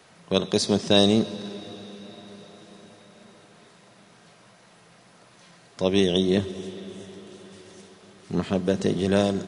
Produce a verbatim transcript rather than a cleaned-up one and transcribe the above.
والقسم الثاني طبيعية محبة إجلال